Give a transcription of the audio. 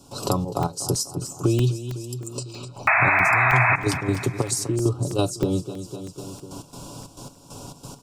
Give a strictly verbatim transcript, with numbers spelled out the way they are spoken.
Combo access to free. And now I'm just going to pursue, and that's going to